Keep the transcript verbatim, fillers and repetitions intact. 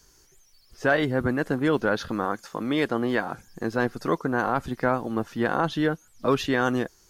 Zij hebben net een wereldreis gemaakt van meer dan een jaar en zijn vertrokken naar Afrika om dan via Azië, Oceanië